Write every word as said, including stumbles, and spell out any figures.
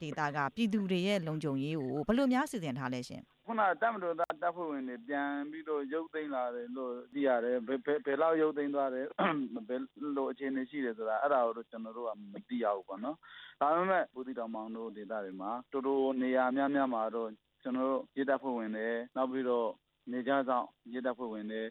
ဒေသကပြည်သူတွေရဲ့လုံခြုံရေးကိုဘယ်လိုများစီစဉ်ထားလဲရှင်ခုနတပ်မတော်သားတပ်ဖွဲ့ဝင်တွေပြန်ပြီးတော့ရုပ်သိမ်းလာတယ်လို့သိရတယ်ဘယ်ဘယ်လောက်ရုပ်သိမ်းသွားတယ်ဘယ်လိုအခြေအနေရှိတယ်ဆိုတာအဲ့ဒါကိုကျွန်တော်တို့ကမသိရဘူးပေါ့နော်ဒါပေမဲ့ဘူးတီတောင်မောင်တို့ဒေသတွေမှာတော်တော်နေရာများများမှာတော့ကျွန်တော်တို့ရဲတပ်ဖွဲ့ဝင်တွေနောက်ပြီးတော့နေကြဆောင်ရဲတပ်ဖွဲ့ဝင်တွေ